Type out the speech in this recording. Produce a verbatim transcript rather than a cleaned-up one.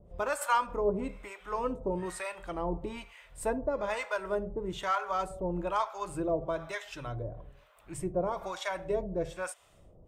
परसराम पुरोहित, पीपलोन, सोनू सेन कनौटी, संताभाई बलवंत विशालवास सोनगरा को जिला उपाध्यक्ष चुना गया। इसी तरह कोषाध्यक्ष दशरथ